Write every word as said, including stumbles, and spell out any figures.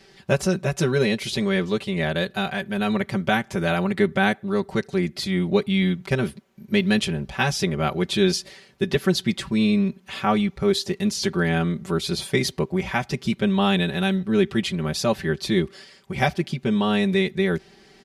That's a that's a really interesting way of looking at it, uh, and I'm going to come back to that. I want to go back real quickly to what you kind of made mention in passing about, which is the difference between how you post to Instagram versus Facebook. We have to keep in mind, and, and I'm really preaching to myself here too, we have to keep in mind they, they are